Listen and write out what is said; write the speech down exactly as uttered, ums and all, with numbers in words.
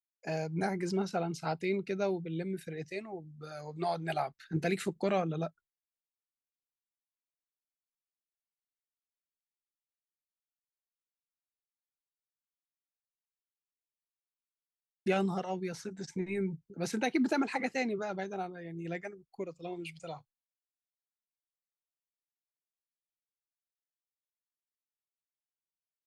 آه، بنحجز مثلا ساعتين كده وبنلم فرقتين وب... وبنقعد نلعب. انت ليك في الكرة ولا لا؟ يا نهار ابيض، ست سنين! بس انت اكيد بتعمل حاجة تاني بقى بعيدا عن يعني الى جانب الكورة طالما مش بتلعب.